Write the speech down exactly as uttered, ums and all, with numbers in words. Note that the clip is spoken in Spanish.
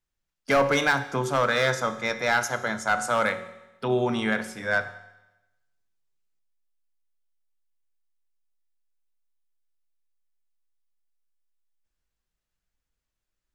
¿Qué opinas tú sobre eso? ¿Qué te hace pensar sobre tu universidad?